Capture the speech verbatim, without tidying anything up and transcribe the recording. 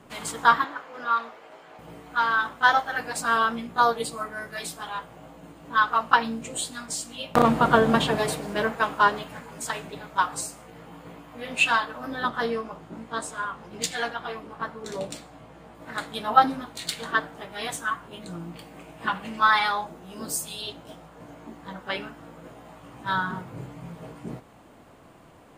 Nagsitahan ako ng uh, para talaga sa mental disorder guys, para uh, pampa-induce ng sleep, pampakalma siya guys kung meron kang panic at anxiety attacks. Yun siya, doon na lang kayo magpunta sa, kung hindi talaga kayo makadulog at ginawa nyo na lahat kagaya sa akin, chamomile, music, ano pa yun, uh,